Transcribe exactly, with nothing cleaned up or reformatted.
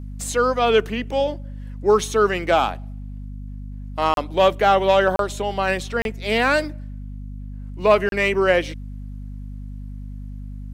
serve other people, we're serving God. Um, love God with all your heart, soul, mind, and strength, and love your neighbor as you.